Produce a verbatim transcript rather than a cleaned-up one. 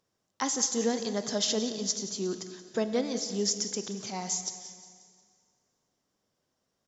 As a student in a tertiary institute, Brendan is used to taking tests.